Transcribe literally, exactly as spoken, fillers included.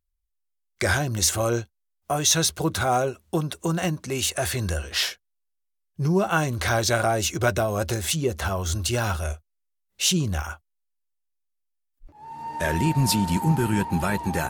Geheimnisvoll, äußerst brutal und unendlich erfinderisch. Nur ein Kaiserreich überdauerte viertausend Jahre. China. Erleben Sie die unberührten Weiten der